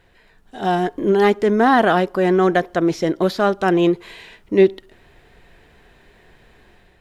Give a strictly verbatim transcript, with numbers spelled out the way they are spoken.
Näiden määräaikojen noudattamisen osalta niin nyt